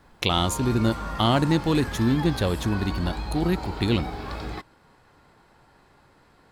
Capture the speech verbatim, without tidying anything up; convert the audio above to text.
ക്ലാസ്സിലിരുന്ന് ആടിനെ പോലെ ച്യൂയിംഗം ചവച്ചുകൊണ്ടിരിക്കുന്ന കുറെ കുട്ടികളുണ്ട്.